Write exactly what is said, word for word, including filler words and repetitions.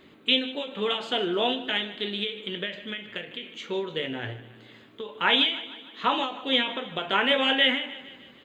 इनको थोड़ा सा लॉन्ग टाइम के लिए इन्वेस्टमेंट करके छोड़ देना है। तो आइए हम आपको यहाँ पर बताने वाले हैं